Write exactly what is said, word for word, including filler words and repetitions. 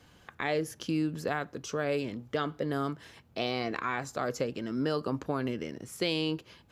ice cubes out the tray and dumping them. And I start taking the milk and pouring it in the sink.